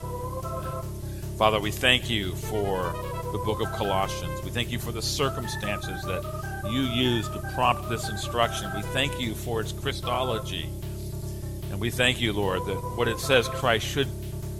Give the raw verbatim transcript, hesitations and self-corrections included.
Father, we thank you for the book of Colossians. We thank you for the circumstances that you used to prompt this instruction. We thank you for its Christology. And we thank you, Lord, that what it says Christ should